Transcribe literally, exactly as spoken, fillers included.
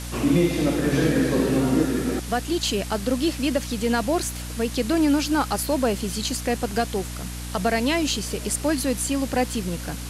Имеется напряжение в В отличие от других видов единоборств, в айкидо не нужна особая физическая подготовка. Обороняющийся использует силу противника.